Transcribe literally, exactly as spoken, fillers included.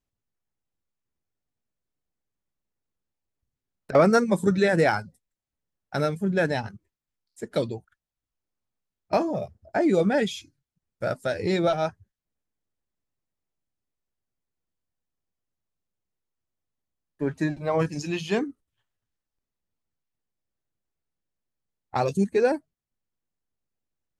طب انا المفروض ليه هدية عندي؟ انا المفروض ليه هدية عندي؟ سكة ودور. اه ايوه ماشي. ف... فايه بقى؟ قلت لي ان اول تنزل الجيم على طول كده.